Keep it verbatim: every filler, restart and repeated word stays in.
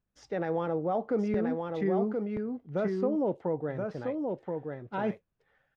And I want to welcome you. And I want to welcome you the to solo program the tonight. solo program tonight. I